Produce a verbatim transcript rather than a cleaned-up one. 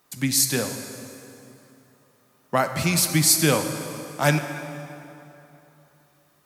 Be still. Right? Peace, be still. I